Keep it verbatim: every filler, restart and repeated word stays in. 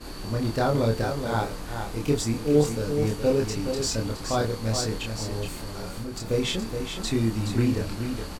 When you download that app, it gives the author the ability to send a private message of motivation to the reader.